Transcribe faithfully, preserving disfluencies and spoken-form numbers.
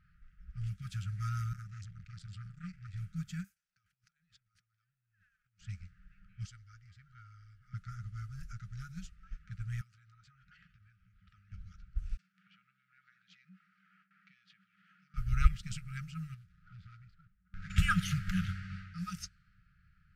Quan el cotxe se'n va desembarcar a Sant Sadurní, vaig al cotxe, o sigui, o se'n va, diguéssim, a Capellades, que també hi ha el tren de la Seguretat, i també el portal número quatre. Això no veureu gaire gent, que si veureu els que sorprem són els avis. Aquí al súper, a les